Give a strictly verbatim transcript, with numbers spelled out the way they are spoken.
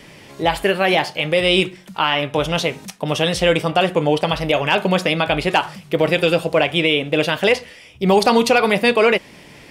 Las tres rayas, en vez de ir a, pues no sé, como suelen ser horizontales, pues me gusta más en diagonal, como esta misma camiseta, que por cierto os dejo por aquí de, de Los Ángeles. Y me gusta mucho la combinación de colores.